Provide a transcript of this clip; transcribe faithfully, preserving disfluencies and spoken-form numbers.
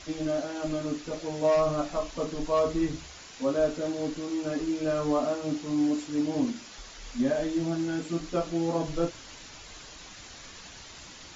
الذين آمنوا اتقوا الله حق تقاته ولا تموتن إلا وأنتم مسلمون. يا أيها الناس اتقوا ربكم